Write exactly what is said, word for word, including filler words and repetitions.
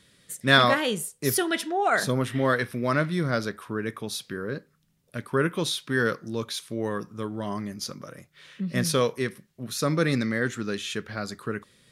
Now, you guys, if, so much more. So much more. If one of you has a critical spirit, a critical spirit looks for the wrong in somebody. Mm-hmm. And so if somebody in the marriage relationship has a critical